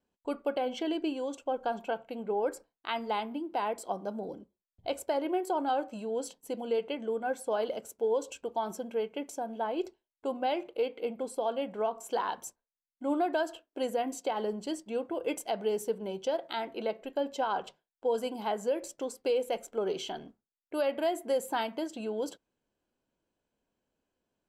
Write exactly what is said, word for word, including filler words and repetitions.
could potentially be used for constructing roads and landing pads on the moon. Experiments on Earth used simulated lunar soil exposed to concentrated sunlight to melt it into solid rock slabs. Lunar dust presents challenges due to its abrasive nature and electrical charge, posing hazards to space exploration. To address this, scientists used